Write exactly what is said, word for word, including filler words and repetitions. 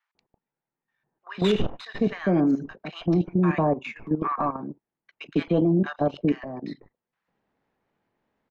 Wish to Fins, a painting by Ju On, the beginning of the end.